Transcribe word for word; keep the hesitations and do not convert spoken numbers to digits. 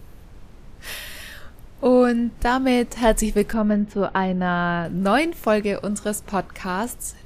Und damit herzlich willkommen zu einer neuen Folge unseres Podcasts